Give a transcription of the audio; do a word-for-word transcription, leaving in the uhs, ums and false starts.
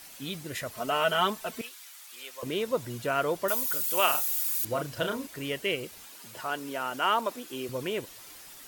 ईदृशफलानाम् अपि एवमेव बीजारोपणं कृत्वा वर्धनं क्रियते, धान्यानामपि एवमेव।